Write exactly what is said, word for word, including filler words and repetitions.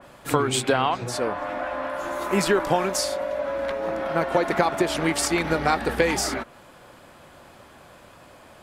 First down. So easier opponents, not quite the competition we've seen them have to face.